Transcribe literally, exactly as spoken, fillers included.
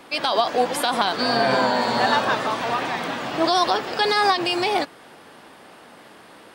พี่ตอบว่าอุ๊บส์ค่ะแล้วเราถามเขาว่าไงก็ก็น่ารักดีไม่เห็น